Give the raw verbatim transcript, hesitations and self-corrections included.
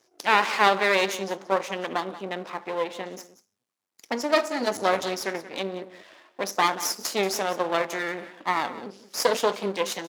uh, how variation is apportioned among human populations. And so that's something that's largely sort of in response to some of the larger um, social conditions